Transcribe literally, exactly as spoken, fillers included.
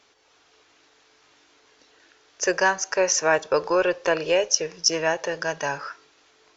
цыганская свадьба город тольятти в девятых годах